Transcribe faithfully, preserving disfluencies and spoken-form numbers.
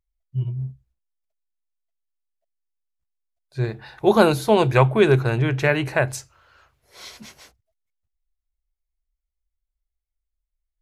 嗯，对，我可能送的比较贵的，可能就是 Jellycat。